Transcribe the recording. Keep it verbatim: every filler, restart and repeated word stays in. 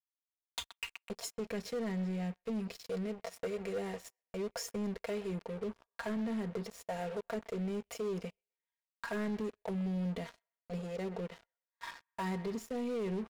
Ekisiika ky'erangi ya pinki kiine dirisa y'egiraasi ey'okusindika ahaiguru kandi aha dirisa hariho kateni etiire kandi omunda niheeragura. Aha dirisa aheeru